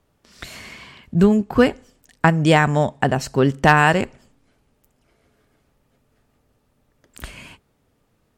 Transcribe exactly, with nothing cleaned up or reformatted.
Dunque andiamo ad ascoltare